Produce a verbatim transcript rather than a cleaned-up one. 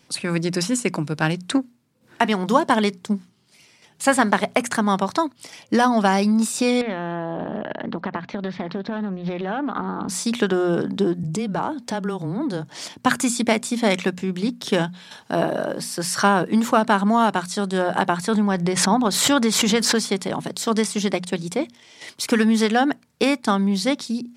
Ce que vous dites aussi, c'est qu'on peut parler de tout. Ah, mais on doit parler de tout. Ça, ça me paraît extrêmement important. Là, on va initier, euh, donc à partir de cet automne au Musée de l'Homme, un cycle de, de débats, table ronde, participatif avec le public. Euh, ce sera une fois par mois à partir, de, à partir du mois de décembre, sur des sujets de société, en fait, sur des sujets d'actualité, puisque le Musée de l'Homme est un musée qui